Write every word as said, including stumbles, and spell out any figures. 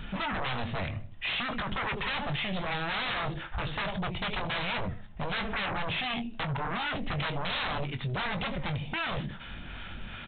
Think about the thing. She's completely passive. She allows herself to be taken by him. And therefore, when she agrees to get married, it's very different than his